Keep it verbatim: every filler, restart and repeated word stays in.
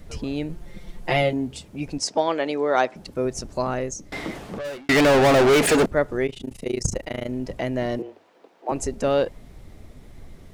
team, and you can spawn anywhere. I picked boat supplies, but you're gonna want to wait for the preparation phase to end, and then once it does,